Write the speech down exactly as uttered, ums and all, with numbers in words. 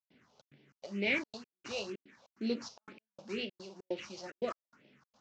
A man of faith looks after the baby while she's at work.